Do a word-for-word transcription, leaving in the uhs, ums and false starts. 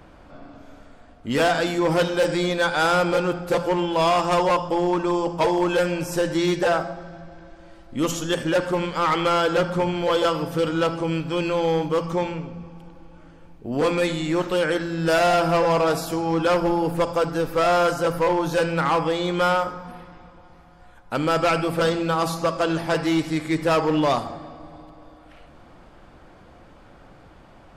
يا أيها الذين آمنوا اتقوا الله وقولوا قولا سديدا يصلح لكم أعمالكم ويغفر لكم ذنوبكم ومن يطع الله ورسوله فقد فاز فوزا عظيما. أما بعد، فإن أصدق الحديث كتاب الله،